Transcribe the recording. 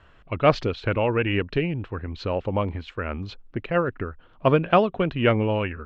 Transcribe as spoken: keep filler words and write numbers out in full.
Augustus had already obtained for himself among his friends the character of an eloquent young lawyer,